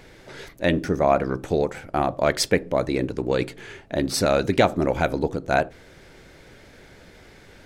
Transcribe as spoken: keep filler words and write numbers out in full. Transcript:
and provide a report, uh, I expect, by the end of the week. And so the government will have a look at that.